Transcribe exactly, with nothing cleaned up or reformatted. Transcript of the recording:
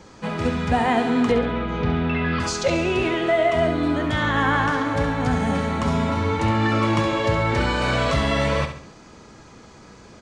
The bandit stealing the night.